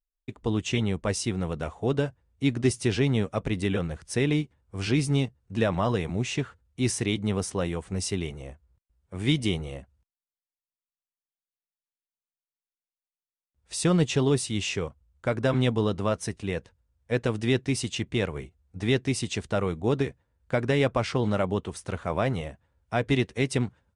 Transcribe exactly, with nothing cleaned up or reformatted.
и к получению пассивного дохода, и к достижению определенных целей в жизни для малоимущих и среднего слоев населения. Введение. Все началось еще, когда мне было двадцать лет, это в две тысячи первый — две тысячи второй годы, когда я пошел на работу в страхование, а перед этим